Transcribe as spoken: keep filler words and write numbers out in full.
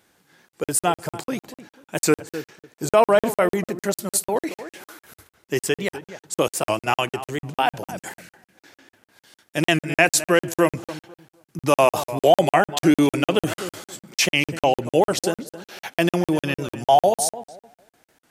but it's not complete. I said, is it all right if I read the Christmas story? They said, yeah. So, so now I get to read the Bible in there. And then that spread from the Walmart to another chain called Morrison's. And then we went into the malls.